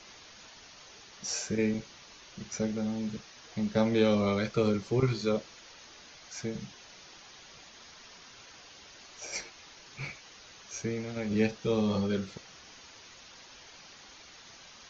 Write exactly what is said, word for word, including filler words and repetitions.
Sí, exactamente. En cambio, estos del full, yo, sí, sí, ¿no? Y estos del full.